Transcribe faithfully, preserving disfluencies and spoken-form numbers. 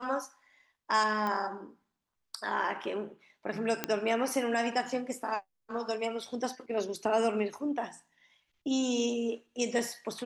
a, a que, por ejemplo, dormíamos en una habitación que estábamos, dormíamos juntas porque nos gustaba dormir juntas. Y, y entonces, pues